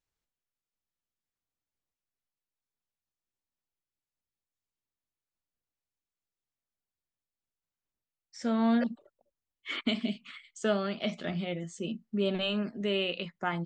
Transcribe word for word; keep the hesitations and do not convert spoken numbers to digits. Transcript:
Son, son extranjeras, sí. Vienen de España.